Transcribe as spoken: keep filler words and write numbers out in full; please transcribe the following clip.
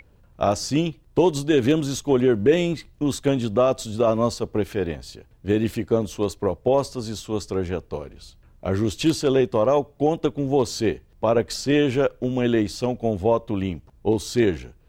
Assim, todos devemos escolher bem os candidatos da nossa preferência, verificando suas propostas e suas trajetórias. A Justiça Eleitoral conta com você para que seja uma eleição com voto limpo, ou seja,